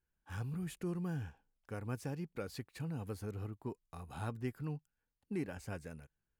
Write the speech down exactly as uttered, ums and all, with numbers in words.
हाम्रो स्टोरमा कर्मचारी प्रशिक्षण अवसरहरूको अभाव देख्नु निराशाजनक।